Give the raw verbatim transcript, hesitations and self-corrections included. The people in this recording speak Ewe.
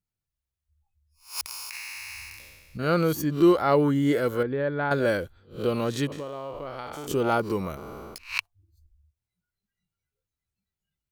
Nyɔnu si do awu ɣi evelia la le dɔnɔdzikpɔlawo ƒe hatsotso la dome.